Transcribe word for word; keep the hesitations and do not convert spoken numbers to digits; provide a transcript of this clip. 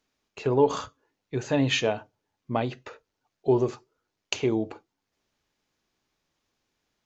Culhwch, Ewthanesia, Maip, Wddf, Ciwb.